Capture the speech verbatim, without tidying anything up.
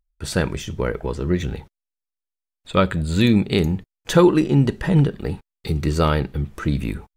percent, which is where it was originally. So I could zoom in totally independently in design and preview.